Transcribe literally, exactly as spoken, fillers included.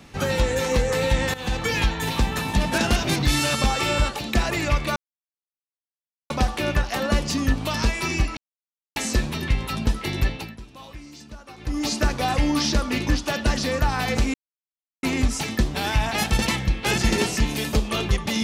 Ela menina baiana, carioca, bacana, ela é demais. Paulista da pista, gaúcha, me gusta das Gerais.